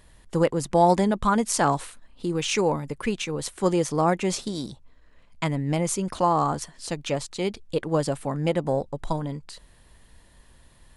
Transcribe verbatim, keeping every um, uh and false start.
Though it was balding upon itself, he was sure the creature was fully as large as he, and the menacing claws suggested it was a formidable opponent.